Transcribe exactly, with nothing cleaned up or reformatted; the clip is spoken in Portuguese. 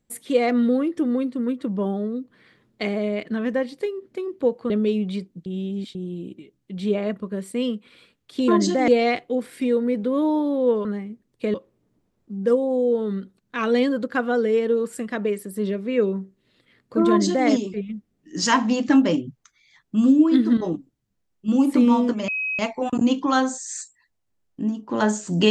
que é muito, muito, muito bom. É, na verdade, tem, tem um pouco, né, meio de, de, de época, assim, que Johnny Depp é o filme do, né, que é do A Lenda do Cavaleiro Sem Cabeça, você já viu? Com Ah, Johnny já vi, Depp? já vi também. Muito bom, Uhum, muito bom sim. também. É com Nicolas, Nicolas